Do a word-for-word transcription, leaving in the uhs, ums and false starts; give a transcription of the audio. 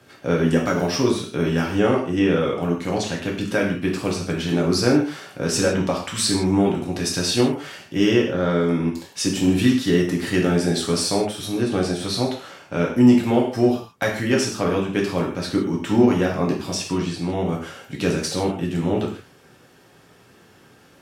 il euh, n'y a pas grand-chose, il euh, n'y a rien, et euh, en l'occurrence la capitale du pétrole s'appelle Genausen, euh, c'est là d'où partent tous ces mouvements de contestation, et euh, c'est une ville qui a été créée dans les années soixante, soixante-dix, dans les années soixante, euh, uniquement pour accueillir ces travailleurs du pétrole, parce qu'autour il y a un des principaux gisements euh, du Kazakhstan et du monde.